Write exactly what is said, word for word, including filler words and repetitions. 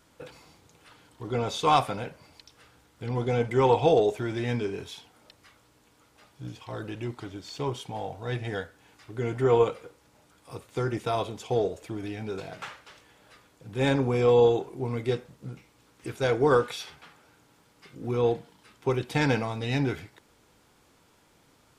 We're going to soften it. Then we're going to drill a hole through the end of this. This is hard to do because it's so small. Right here. We're going to drill a, a thirty thousandths hole through the end of that. And then we'll, when we get, if that works, we'll put a tenon on the end of